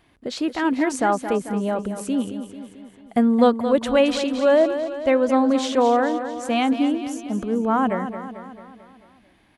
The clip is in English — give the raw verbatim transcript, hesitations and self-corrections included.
But she found herself facing the open sea. And look which way she would, there was only shore, sand heaps, and blue water.